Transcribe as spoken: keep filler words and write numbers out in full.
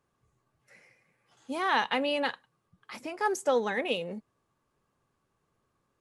Yeah, I mean, I think I'm still learning.